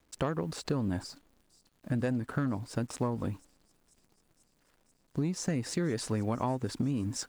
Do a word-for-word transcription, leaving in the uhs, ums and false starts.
Startled stillness, and then the colonel said slowly, "Please say seriously what all this means."